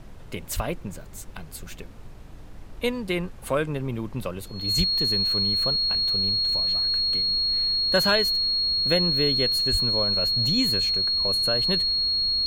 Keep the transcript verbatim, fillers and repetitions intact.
den zweiten Satz anzustimmen. In den folgenden Minuten soll es um die siebte Sinfonie von Antonín Dvořák gehen. Das heißt, wenn wir jetzt wissen wollen, was dieses Stück auszeichnet,